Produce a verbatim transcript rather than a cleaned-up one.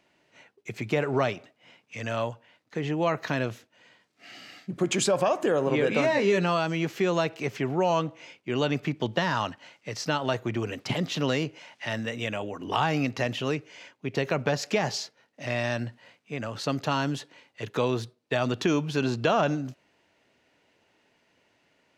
if you get it right, you know, because you are kind of... You put yourself out there a little bit, don't yeah, you? you know, I mean, you feel like if you're wrong, you're letting people down. It's not like we do it intentionally and, you know, we're lying intentionally. We take our best guess. And, you know, sometimes it goes down the tubes and is done.